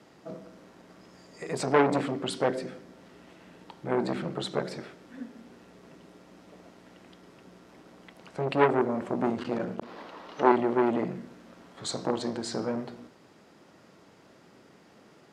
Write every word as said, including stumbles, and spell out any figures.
it's a very different perspective. Very different perspective. Thank you everyone for being here. Really, really, for supporting this event.